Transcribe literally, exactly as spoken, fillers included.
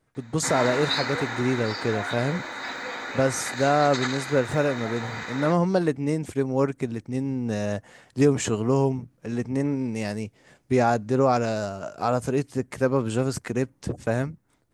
بتبص على ايه الحاجات الجديدة وكده، فاهم؟ بس ده بالنسبة للفرق ما بينهم. انما هما الاتنين فريم ورك، الاتنين آه، ليهم شغلهم الاتنين يعني. بيعدلوا على على طريقة الكتابة بالجافا سكريبت، فاهم؟